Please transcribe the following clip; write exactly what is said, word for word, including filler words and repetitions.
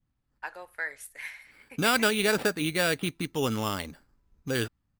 I'll go first. No, no, you gotta set the, you gotta keep people in line. There's